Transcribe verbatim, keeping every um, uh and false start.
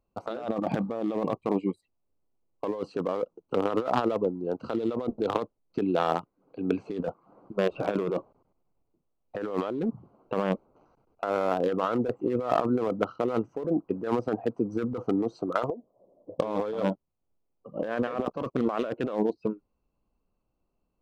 لا تخيل. انا بحبها اللبن اكتر وجوسي. خلاص يبقى تغرقها لبن، يعني تخلي اللبن يغطي ال- الملفيه ده. ماشي، حلو ده. حلو يا معلم. تمام. آه يبقى عندك ايه بقى قبل ما تدخلها الفرن، اديها مثلا حته زبده في النص معاهم اه، صغيره. تمام. يعني على طرف المعلقة كده أو نص.